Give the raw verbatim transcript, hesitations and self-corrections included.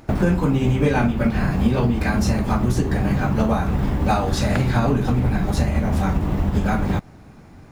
เพื่อนคนนี้นี่เวลามีปัญหานี้เรามีการแชร์ความรู้สึกกันนะครับระหว่างเราแชร์ให้เขาหรือเขามีปัญหาเขาแชร์ให้เราฟังมีบ้างไหมครับ